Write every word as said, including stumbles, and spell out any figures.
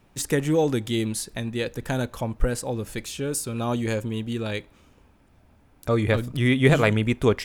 schedule all the games and they had to kind of compress all the fixtures. So now you have maybe like oh you have uh, you you had like maybe two or